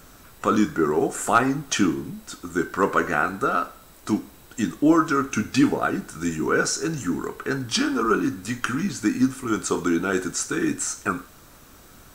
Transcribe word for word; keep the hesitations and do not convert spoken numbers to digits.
Politburo fine-tuned the propaganda to, in order to divide the U S and Europe and generally decrease the influence of the United States and